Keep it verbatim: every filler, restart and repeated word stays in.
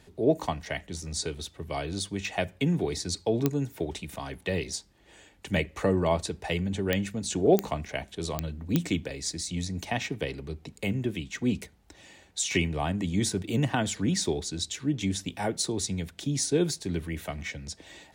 or contractors and service providers which have invoices older than forty-five days, to make pro-rata payment arrangements to all contractors on a weekly basis using cash available at the end of each week, streamline the use of in-house resources to reduce the outsourcing of key service delivery functions